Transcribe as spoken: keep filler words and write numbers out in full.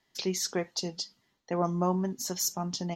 scripted, there were moments of spontaneity.